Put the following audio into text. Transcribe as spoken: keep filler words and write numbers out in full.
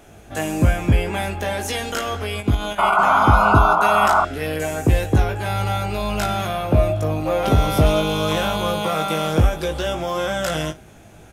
Tengo en mi mente sin ropa imaginándote. Llega que estás ganando, la aguanto más. Solo llamo pa' que haga que te mueves.